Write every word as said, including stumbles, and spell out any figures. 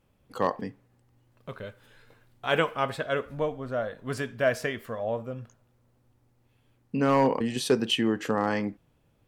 caught me. Okay. I don't, obviously, I don't, what was I, was it, did I say it for all of them? No, you just said that you were trying